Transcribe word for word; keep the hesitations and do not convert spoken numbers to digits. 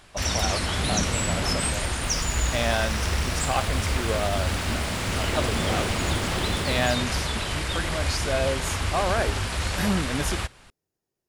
a cloud uh, came out of something, and he's talking to uh, another cloud, and he pretty much says, all right, and this is